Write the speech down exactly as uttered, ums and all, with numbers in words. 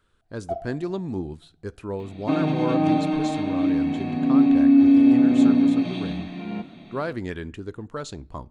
As the pendulum moves, it throws one or more of these piston rod ends into contact with the inner surface of the ring, driving it into the compressing pump.